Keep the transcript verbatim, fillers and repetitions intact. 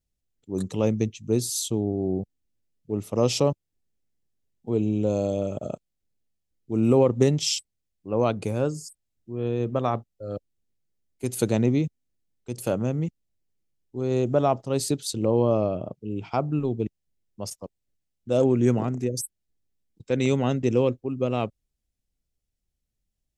وانكلاين بنش بريس و... والفراشه وال... واللور بنش اللي هو على الجهاز. وبلعب كتف جانبي، كتف امامي، وبلعب ترايسبس اللي هو بالحبل وبالمسطره. ده اول يوم عندي اصلا. تاني يوم عندي اللي هو البول، بلعب